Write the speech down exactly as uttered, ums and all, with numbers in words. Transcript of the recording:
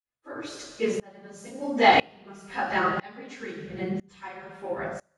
First is that in a single day, you must cut down every tree in an entire forest.